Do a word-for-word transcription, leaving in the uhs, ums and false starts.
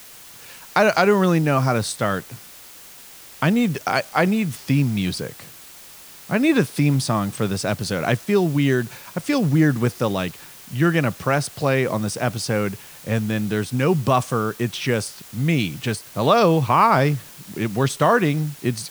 I, I don't really know how to start. I need I, I need theme music. I need a theme song for this episode. I feel weird. I feel weird with the like, you're going to press play on this episode and then there's no buffer. It's just me. Just, hello, hi, it, we're starting. It's